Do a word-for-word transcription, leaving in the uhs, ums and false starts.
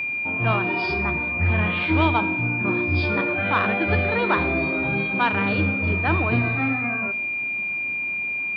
Точно, хорошо вам, точно. Парк закрывай. Пора идти домой.